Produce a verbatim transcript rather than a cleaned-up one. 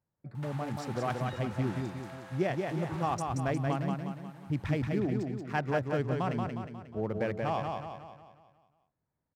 more money so that I can pay bills. Yes, in the past he made money, he paid bills, had leftover money, bought a better car.